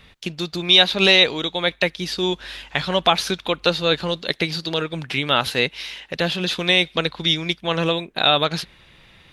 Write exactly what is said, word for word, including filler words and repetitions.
কিন্তু তুমি আসলে ওইরকম একটা কিছু এখনো পার্সুট করতেছো, এখনো একটা কিছু তোমার ওরকম ড্রিম আছে। এটা আসলে শুনে মানে খুবই ইউনিক মনে হলো, এবং আহ, আমার কাছে